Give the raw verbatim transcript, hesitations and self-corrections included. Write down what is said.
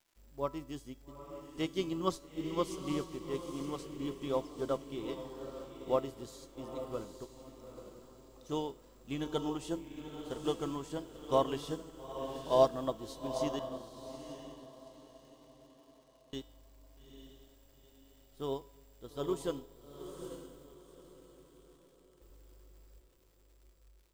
What is this? Taking inverse inverse D F T, taking inverse D F T of Z of K, what is this is equivalent to? So linear convolution, circular convolution, correlation, or none of this. We'll see that. So the solution